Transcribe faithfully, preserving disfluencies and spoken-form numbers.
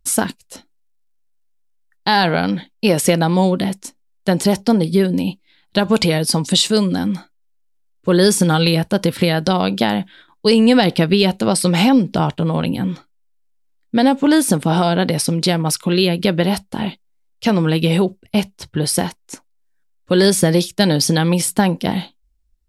sagt. Aaron är sedan mordet den trettonde juni rapporterad som försvunnen. Polisen har letat i flera dagar och ingen verkar veta vad som hänt arton-åringen. Men när polisen får höra det som Gemmas kollega berättar kan de lägga ihop ett plus ett. Polisen riktar nu sina misstankar